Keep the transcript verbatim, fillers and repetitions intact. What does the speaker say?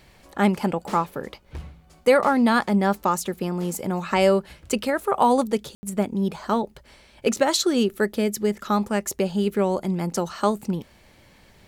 I'm Kendall Crawford. There are not enough foster families in Ohio to care for all of the kids that need help, especially for kids with complex behavioral and mental health needs.